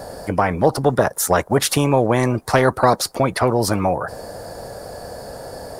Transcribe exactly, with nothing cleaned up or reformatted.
Combine multiple bets like which team will win, player props, point totals, and more.